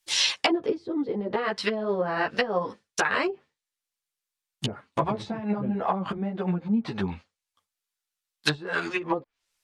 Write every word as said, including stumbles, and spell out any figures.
En dat is soms inderdaad wel, uh, wel taai. Ja. Maar wat zijn dan hun argumenten om het niet te doen? Dus, uh, want